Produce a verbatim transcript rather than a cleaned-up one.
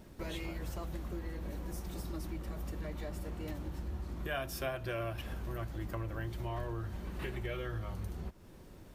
Everybody, yourself included, this just must be tough to digest at the end. Yeah, it's sad. Uh, we're not going to be coming to the ring tomorrow. We're getting together. Um,